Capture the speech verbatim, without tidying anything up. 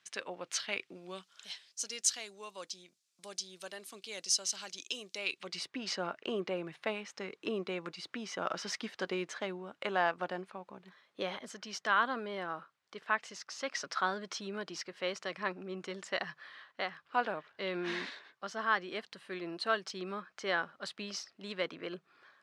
det over tre uger. Ja, så det er tre uger, hvor de, hvor de, hvordan fungerer det så? Så har de en dag, hvor de spiser, en dag med faste, en dag, hvor de spiser, og så skifter det i tre uger, eller hvordan foregår det? Ja, altså de starter med at, det er faktisk seksogtredive timer, de skal faste ad gangen, mine deltagere. Ja. Hold da op. Øhm, og så har de efterfølgende tolv timer til at, at spise lige, hvad de vil.